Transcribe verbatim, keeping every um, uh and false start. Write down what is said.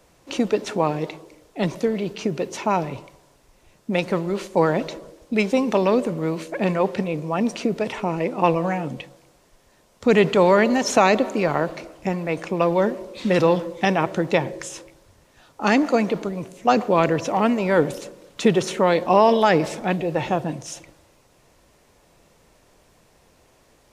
cubits wide and thirty cubits high. Make a roof for it, leaving below the roof an opening one cubit high all around. Put a door in the side of the ark and make lower, middle, and upper decks. I'm going to bring floodwaters on the earth to destroy all life under the heavens.